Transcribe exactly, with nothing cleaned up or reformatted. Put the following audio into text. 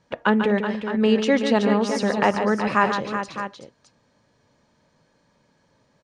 under, under Major General Sir Edward Paget.